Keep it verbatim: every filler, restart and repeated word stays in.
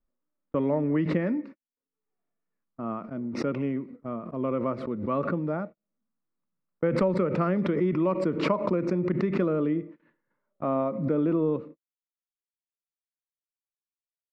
It's a long weekend, uh, and certainly uh, a lot of us would welcome that. But it's also a time to eat lots of chocolates, and particularly uh, the little